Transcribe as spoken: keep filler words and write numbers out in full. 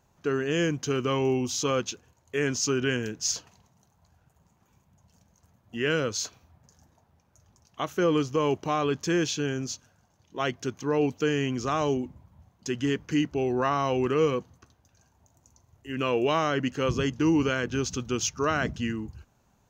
into those such incidents. Yes, I feel as though politicians like to throw things out to get people riled up. You know why? Because they do that just to distract you